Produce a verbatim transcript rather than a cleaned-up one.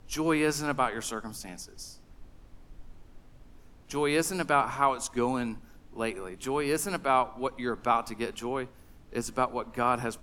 Joy isn't about your circumstances. Joy isn't about how it's going lately. Joy isn't about what you're about to get. Joy is about what God has